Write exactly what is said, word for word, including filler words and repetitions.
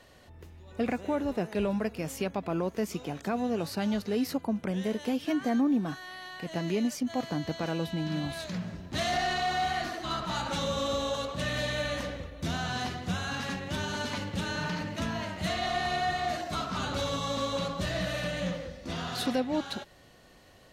El recuerdo de aquel hombre que hacía papalotes y que al cabo de los años le hizo comprender que hay gente anónima que también es importante para los niños. Su debut